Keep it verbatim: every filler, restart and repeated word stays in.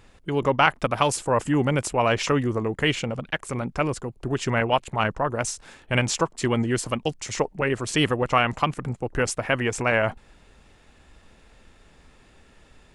We will go back to the house for a few minutes while I show you the location of an excellent telescope to which you may watch my progress, and instruct you in the use of an ultra-short-wave receiver which I am confident will pierce the heaviest layer.